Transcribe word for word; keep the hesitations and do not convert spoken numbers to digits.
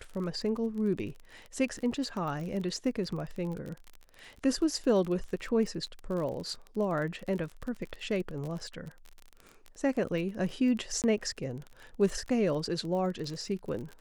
from a single ruby, six inches high and as thick as my finger. This was filled with the choicest pearls, large and of perfect shape and luster. Secondly, a huge snakeskin, with scales as large as a sequin,